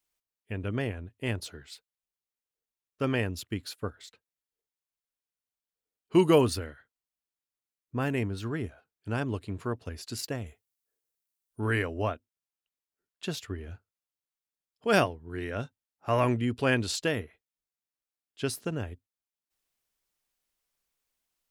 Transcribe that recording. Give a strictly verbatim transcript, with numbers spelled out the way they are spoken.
and a man answers. The man speaks first. Who goes there? My name is Rhea, and I'm looking for a place to stay. Rhea what? Just Rhea. Well, Rhea, how long do you plan to stay? Just the night.